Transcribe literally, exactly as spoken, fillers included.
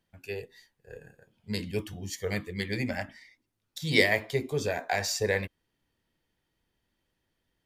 anche eh, meglio tu, sicuramente meglio di me, chi è, che cos'è essere animale.